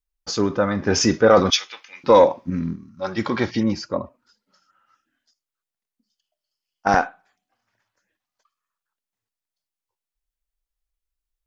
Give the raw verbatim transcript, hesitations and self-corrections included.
Assolutamente sì, però ad un certo punto mh, non dico che finiscono. Eh,